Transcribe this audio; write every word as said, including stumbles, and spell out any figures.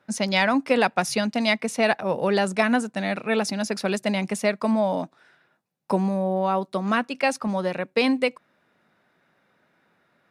enseñaron que la pasión tenía que ser, o, o las ganas de tener relaciones sexuales tenían que ser como, como automáticas, como de repente.